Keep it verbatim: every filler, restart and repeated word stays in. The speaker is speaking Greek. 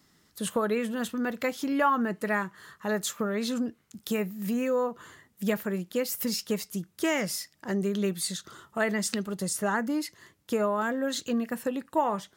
Τους χωρίζουν ας πούμε μερικά χιλιόμετρα, αλλά τους χωρίζουν και δύο διαφορετικές θρησκευτικές αντιλήψεις. Ο ένας είναι προτεστάντης και ο άλλος είναι καθολικός.